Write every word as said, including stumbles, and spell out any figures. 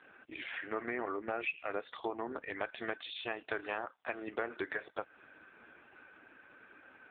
Il fut nommé en l'hommage à l'astronome et mathématicien italien Annibale de Gaspari.